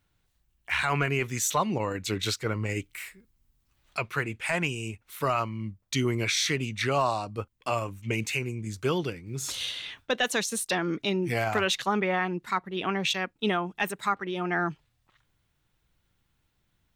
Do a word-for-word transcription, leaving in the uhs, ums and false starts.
how many of these slumlords are just going to make a pretty penny from doing a shitty job of maintaining these buildings. But that's our system in yeah. British Columbia and property ownership. You know, as a property owner,